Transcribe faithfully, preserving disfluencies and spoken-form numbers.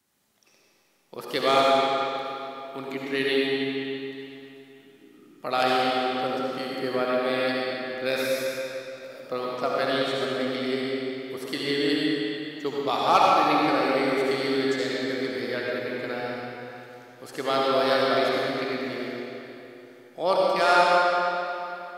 उसके बाद उनकी ट्रेनिंग, पढ़ाई के बारे में, प्रेस प्रवक्ता पैनलिस्ट बनने के लिए, उसके लिए भी जो बाहर ट्रेनिंग कराई गई उसके लिए भी चयन करके भेजा, ट्रेनिंग कराया। उसके बाद दो हज़ार बाईस में टिकट दिया। और क्या